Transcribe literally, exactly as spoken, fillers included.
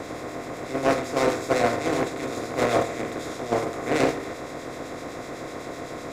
And what besides to say, I'm here, which gives us a great opportunity to support